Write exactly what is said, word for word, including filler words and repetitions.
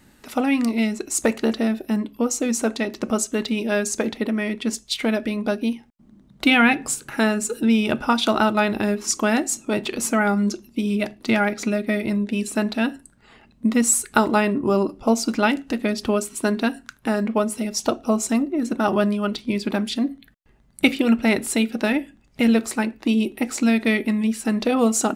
The following is speculative and also subject to the possibility of spectator mode just straight up being buggy. D R X has the partial outline of squares which surround the D R X logo in the center. This outline will pulse with light that goes towards the center, and once they have stopped pulsing is about when you want to use redemption. If you want to play it safer though, it looks like the X logo in the center will start